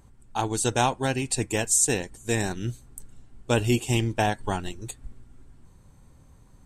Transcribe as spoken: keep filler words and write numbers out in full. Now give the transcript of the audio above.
I was about ready to get sick then, but he came back running.